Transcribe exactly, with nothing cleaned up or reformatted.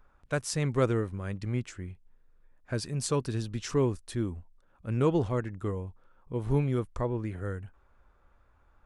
That same brother of mine, Dmitri, has insulted his betrothed too, a noble-hearted girl, of whom you have probably heard.